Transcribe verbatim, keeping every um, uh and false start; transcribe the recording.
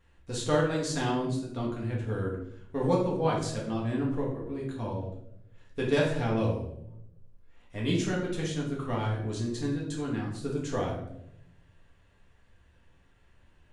The startling sounds that Duncan had heard were what the whites have not inappropriately called the death hallo, and each repetition of the cry was intended to announce to the tribe